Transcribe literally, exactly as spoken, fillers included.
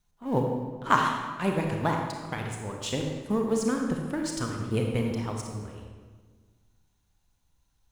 Oh, ah, I recollect, cried his lordship, for it was not the first time he had been to Helstonleigh.